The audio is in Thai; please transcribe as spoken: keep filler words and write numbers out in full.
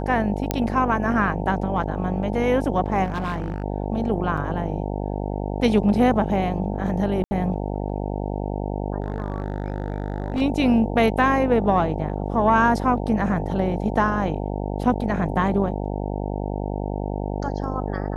การที่กินข้าวร้านอาหารต่างจังหวัดอ่ะมันไม่ได้รู้สึกว่าแพงอะไรไม่หรูหราอะไรแต่อยู่กรุงเทพอะแพงอาหารทะเลแพงจริงๆไปใต้บ่อยๆเนี่ยเพราะว่าชอบกินอาหารทะเลที่ใต้ชอบกินอาหารใต้ด้วยก็ชอบนะ